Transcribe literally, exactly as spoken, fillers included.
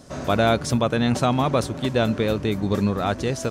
Pada kesempatan yang sama, Basuki dan P L T Gubernur Aceh